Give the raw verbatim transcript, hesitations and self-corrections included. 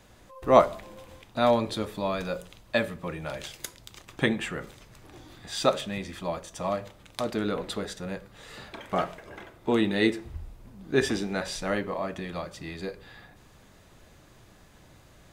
Right, now on to a fly that everybody knows, pink shrimp. It's such an easy fly to tie. I do a little twist on it, but all you need, this isn't necessary, but I do like to use it.